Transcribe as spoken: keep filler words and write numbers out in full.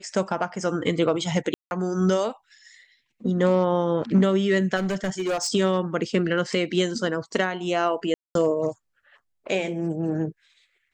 contextos capaz que son, entre comillas, de primer mundo y no, no viven tanto esta situación. Por ejemplo, no sé, pienso en Australia o pienso en,